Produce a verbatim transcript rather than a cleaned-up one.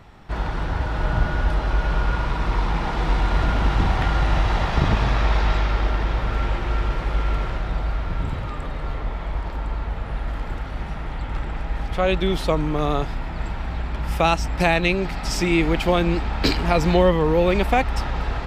Try to do some uh, fast panning to see which one has more of a rolling effect.